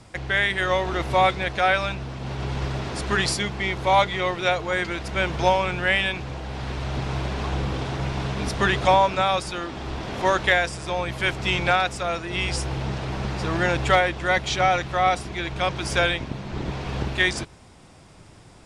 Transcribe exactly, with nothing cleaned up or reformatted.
Bay here over to Fogneck Island. It's pretty soupy and foggy over that way, but it's been blowing and raining. It's pretty calm now, so the forecast is only fifteen knots out of the east. So we're going to try a direct shot across to get a compass heading in case it